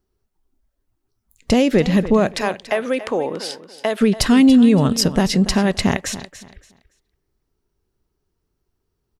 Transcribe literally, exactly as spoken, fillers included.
David had worked out every pause, every tiny nuance of that entire text.